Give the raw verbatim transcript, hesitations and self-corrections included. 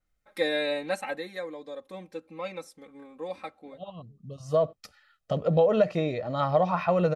آه، ناس عاديه ولو ضربتهم تتماينس من روحك و... اه بالظبط. طب بقول لك ايه، انا هروح احاول